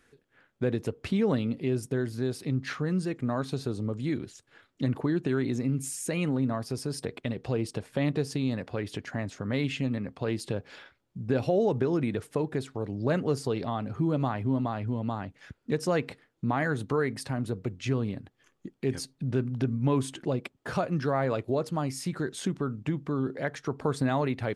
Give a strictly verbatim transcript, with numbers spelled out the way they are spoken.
that it's appealing is there's this intrinsic narcissism of youth. And queer theory is insanely narcissistic, and it plays to fantasy, and it plays to transformation, and it plays to the whole ability to focus relentlessly on who am I, who am I, who am I. It's like Myers-Briggs times a bajillion. It's yep. the the most like cut and dry, like what's my secret super duper extra personality type